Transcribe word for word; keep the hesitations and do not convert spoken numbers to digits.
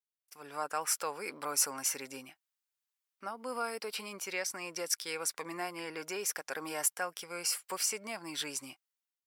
Льва Толстого и бросил на середине. Но бывают очень интересные детские воспоминания людей, с которыми я сталкиваюсь в повседневной жизни.